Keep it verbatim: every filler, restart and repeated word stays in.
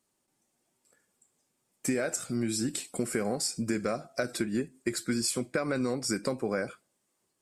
Théâtre, musique, conférences, débats, ateliers, expositions permanentes et temporaires.